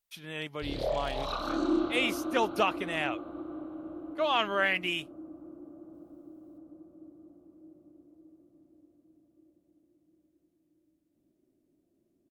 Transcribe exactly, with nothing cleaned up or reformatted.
in anybody's mind. And he's still ducking out. Go on, Randy.